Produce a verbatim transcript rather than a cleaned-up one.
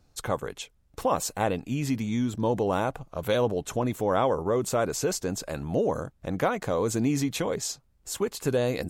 coverage. Plus, add an easy-to-use mobile app, available twenty-four hour roadside assistance, and more, and Geico is an easy choice. Switch today and